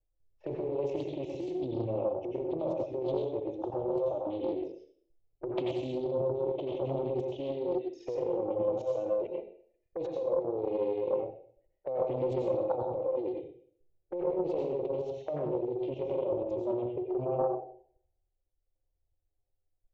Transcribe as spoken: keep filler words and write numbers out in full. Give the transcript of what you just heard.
Se podría decir que sí y no. Yo creo que más que todo es como las familias. Porque si uno ve que familias que se reúnen bastante, pues para poder, cada fin de semana compartir. Pero pues hay otras familias que se reúnen solamente como